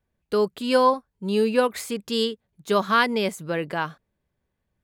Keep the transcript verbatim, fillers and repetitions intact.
Tokyo, new York city, ꯖꯣꯍꯥꯅꯦꯁꯕꯔꯒ